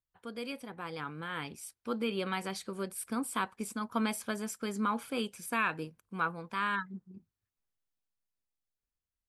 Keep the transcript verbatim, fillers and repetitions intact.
Poderia trabalhar mais? Poderia, mas acho que eu vou descansar, porque senão eu começo a fazer as coisas mal feitas, sabe? Com má vontade.